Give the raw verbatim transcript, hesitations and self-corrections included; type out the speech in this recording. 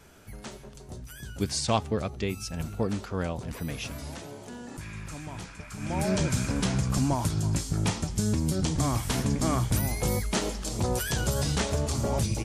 with software updates and important Corel information. Come on, come on, come on. Uh, uh.